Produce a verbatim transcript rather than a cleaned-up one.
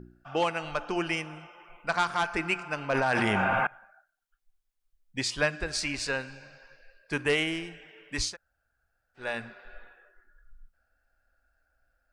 bonang matulin, nakakatinik ng malalim. This Lenten season, today, this Lent,